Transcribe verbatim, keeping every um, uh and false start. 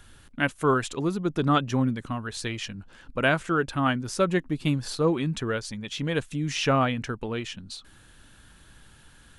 At first, Elizabeth did not join in the conversation, but after a time the subject became so interesting that she made a few shy interpolations.